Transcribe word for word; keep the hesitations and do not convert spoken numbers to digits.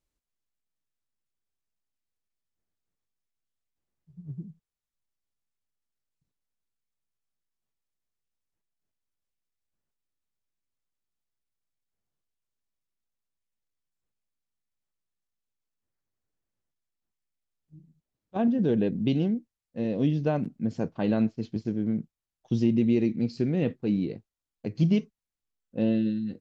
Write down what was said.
Bence de öyle. Benim e, o yüzden mesela Tayland seçme sebebim kuzeyde bir yere gitmek istiyorum ya Payi'ye. Ya gidip e,